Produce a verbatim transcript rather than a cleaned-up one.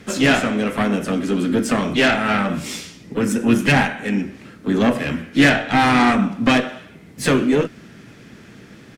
Yeah. So I'm going to find that song because it was a good song. Yeah. Um, was was that, and we love him. Yeah. Um, but, so, you know,